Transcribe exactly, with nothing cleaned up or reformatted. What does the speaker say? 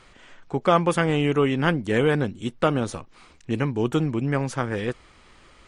국가안보상의 이유로 인한 예외는 있다면서 이는 모든 문명사회의